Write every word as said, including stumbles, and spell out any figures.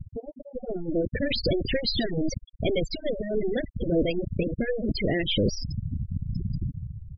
were cursed and threw stones, and as soon as the women left the building, they burned them to ashes.